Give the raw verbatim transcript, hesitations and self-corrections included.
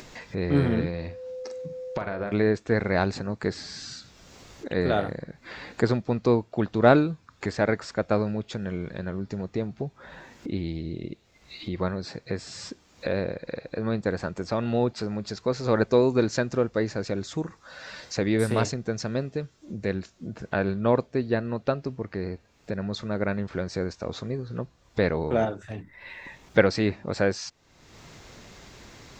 eh, uh-huh. para darle este realce, ¿no? Que es, eh, claro. que es un punto cultural que se ha rescatado mucho en el, en el último tiempo y, y bueno, es, es, eh, es muy interesante. Son muchas, muchas cosas, sobre todo del centro del país hacia el sur se vive sí. más intensamente, del al norte ya no tanto porque tenemos una gran influencia de Estados Unidos, ¿no? Pero, claro, sí. pero sí, o sea, es